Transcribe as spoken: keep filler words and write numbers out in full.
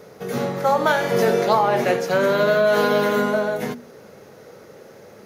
เพราะมันจะคอยแต่เธอ